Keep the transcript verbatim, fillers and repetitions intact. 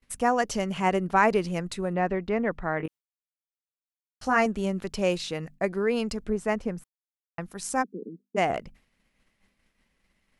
Skeleton had invited him to another dinner party. He declined the invitation, agreeing to present himself for supper instead.